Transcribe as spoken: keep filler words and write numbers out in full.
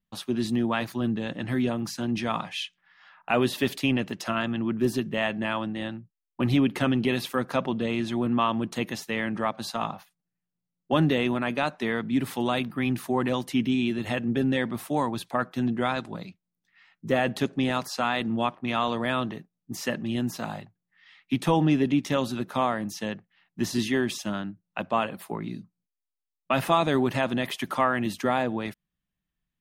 with his new wife, Linda, and her young son, Josh. I was fifteen at the time and would visit Dad now and then, when he would come and get us for a couple days or when Mom would take us there and drop us off. One day when I got there, a beautiful light green Ford L T D that hadn't been there before was parked in the driveway. Dad took me outside and walked me all around it and set me inside. He told me the details of the car and said, "This is yours, son. I bought it for you." My father would have an extra car in his driveway